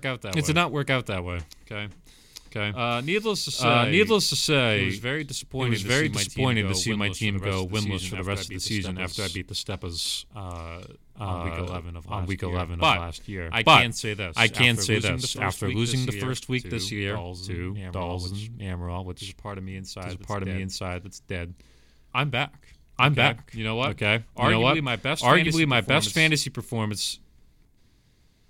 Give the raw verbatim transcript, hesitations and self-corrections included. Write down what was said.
out that it way. It did not work out that way. Okay. Okay. Uh, needless to say, uh, needless to say, it was very disappointing. It was very to disappointing to see my team go winless for the rest of the season after I beat the Steppers uh, on week eleven of on week eleven of last year. I can say this. I can say this after losing the first week this year to Dolls and Amaral, which is part of me inside. There's a part of me inside that's dead. I'm back. I'm back. You know what? Okay. Arguably my best. Arguably my best fantasy performance.